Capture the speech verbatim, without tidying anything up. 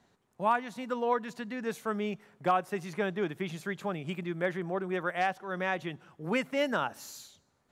Well, I just need the Lord just to do this for me. God says He's going to do it. Ephesians three twenty, He can do measuring more than we ever ask or imagine within us.